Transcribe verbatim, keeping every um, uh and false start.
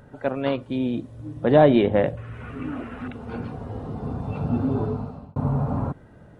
करने की वजह ये है